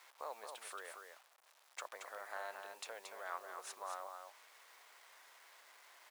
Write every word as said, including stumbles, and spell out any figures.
Well, Mister Freer, dropping her hand and turning round with a smile.